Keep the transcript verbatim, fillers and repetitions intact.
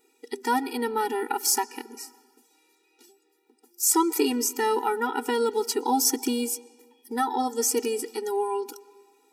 done in a matter of seconds. Some themes, though, are not available to all cities. Not all of the cities in the world